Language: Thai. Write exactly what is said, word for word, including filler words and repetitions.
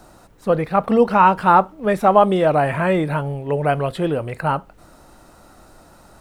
สวัสดีครับคุณลูกค้าครับไม่ทราบว่ามีอะไรให้ทางโรงแรมเราช่วยเหลือไหมครับ